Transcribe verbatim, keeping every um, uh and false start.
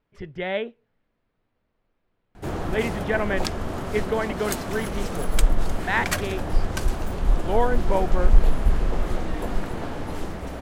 today, ladies and gentlemen, is going to go to three people. Matt Gaetz, Lauren Boebert,